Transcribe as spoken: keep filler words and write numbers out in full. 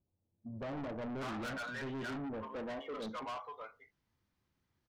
Dalla galleria, dalla galleria dove veniva scavato dal piccolo